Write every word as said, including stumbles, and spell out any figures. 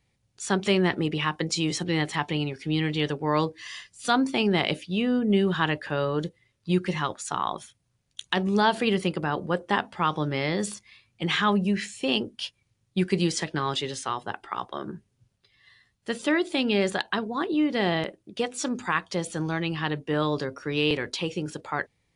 something that maybe happened to you, something that's happening in your community or the world, something that if you knew how to code, you could help solve. I'd love for you to think about what that problem is and how you think you could use technology to solve that problem. The third thing is I want you to get some practice in learning how to build or create or take things apart